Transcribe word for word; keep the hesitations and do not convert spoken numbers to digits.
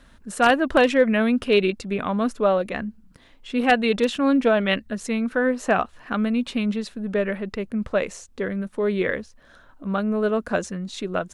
Besides the pleasure of knowing Katie to be almost well again, she had the additional enjoyment of seeing for herself how many changes for the better had taken place during the four years among the little cousins she loved